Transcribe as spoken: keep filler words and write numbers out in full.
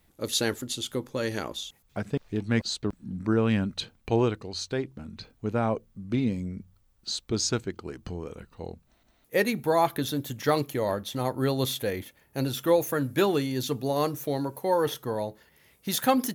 of San Francisco Playhouse. I think it makes a brilliant political statement without being specifically political. Eddie Brock is into junkyards, not real estate, and his girlfriend Billy is a blonde former chorus girl. He's come to